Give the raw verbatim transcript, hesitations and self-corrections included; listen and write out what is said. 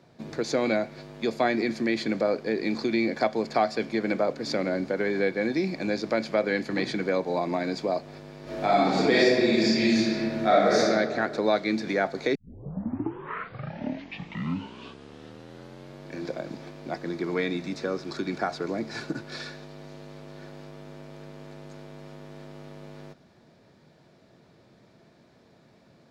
Persona, you'll find information about, including a couple of talks I've given about persona and federated identity, and there's a bunch of other information available online as well. Um, so basically, you just use a persona account to log into the application. And I'm not going to give away any details, including password length.